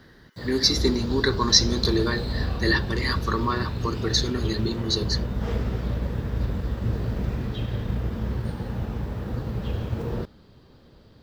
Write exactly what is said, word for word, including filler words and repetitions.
No existe ningún reconocimiento legal de las parejas formadas por personas del mismo sexo.